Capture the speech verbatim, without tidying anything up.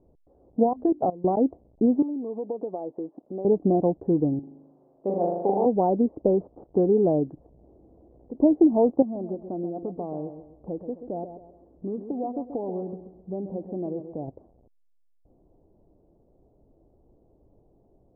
Walkers are light, easily movable devices made of metal tubing. They have four widely spaced, sturdy legs. The patient holds the hand grips on the upper bars, takes a step, moves the walker forward, then takes another step.